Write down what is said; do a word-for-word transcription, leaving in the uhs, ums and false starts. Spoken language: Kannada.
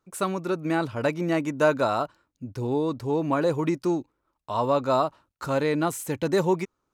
ಸಮುದ್ರದ್ ಮ್ಯಾಲ್ ಹಡಗಿನ್ಯಾಗಿದ್ದಾಗ ಧೋ ಧೋ ಮಳಿ ಹೊಡಿತು, ಅವಾಗ ಖರೆನ ಸೆಟದೇ ಹೋಗಿ.